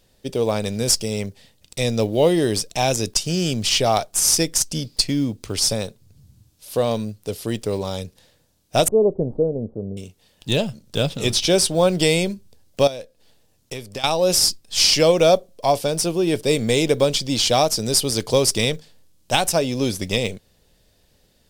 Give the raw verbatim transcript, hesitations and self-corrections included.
free throw line in this game, and the Warriors as a team shot sixty-two percent from the free throw line. That's a little concerning for me. Yeah, definitely. It's just one game, but if Dallas showed up offensively, if they made a bunch of these shots and this was a close game, that's how you lose the game.